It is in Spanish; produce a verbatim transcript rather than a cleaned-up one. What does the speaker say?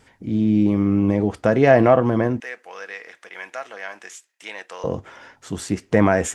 Y me gustaría enormemente poder eh, experimentarlo. Obviamente s- tiene todo su sistema de